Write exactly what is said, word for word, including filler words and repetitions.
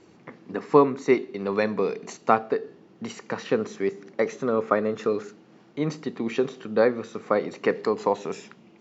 The firm said in November it started discussions with external financial institutions to diversify its capital sources